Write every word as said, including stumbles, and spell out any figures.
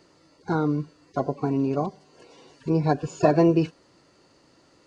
um, double pointed needle, and you have the seven before.